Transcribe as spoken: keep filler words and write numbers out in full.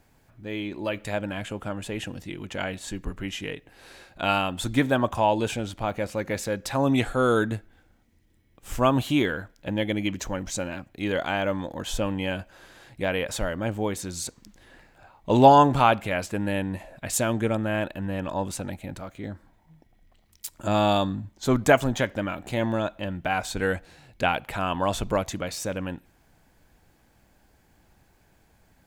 They like to have an actual conversation with you, which I super appreciate. Um, so give them a call. Listeners of the podcast, like I said, tell them you heard from here, and they're going to give you twenty percent off. Either Adam or Sonia, yada yada. Sorry, my voice is a long podcast, and then I sound good on that, and then all of a sudden I can't talk here. Um, so definitely check them out, camera ambassador dot com. We're also brought to you by Sediment